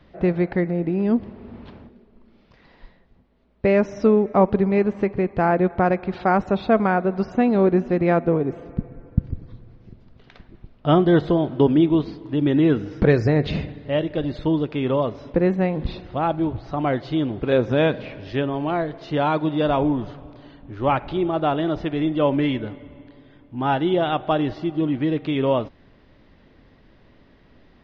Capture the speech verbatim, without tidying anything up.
T V Carneirinho. Peço ao primeiro secretário para que faça a chamada dos senhores vereadores. Anderson Domingos de Menezes. Presente. Érica de Souza Queiroz. Presente. Fábio Samartino. Presente. Genomar Tiago de Araújo. Joaquim Madalena Severino de Almeida. Maria Aparecida de Oliveira Queiroz.